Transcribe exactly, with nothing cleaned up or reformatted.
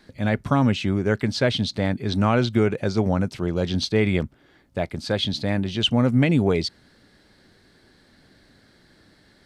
And I promise you, their concession stand is not as good as the one at Three Legends Stadium. That concession stand is just one of many ways